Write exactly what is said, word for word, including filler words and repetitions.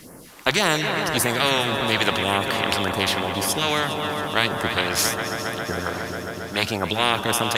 Again, you think, oh, maybe the block implementation will be slower, right? Because you're making a block or something